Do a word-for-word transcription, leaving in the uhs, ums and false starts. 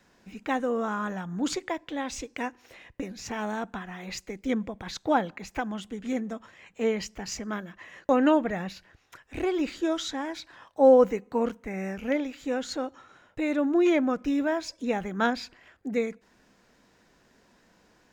Dedicado a la música clásica pensada para este tiempo pascual que estamos viviendo esta semana, con obras religiosas o de corte religioso, pero muy emotivas y además de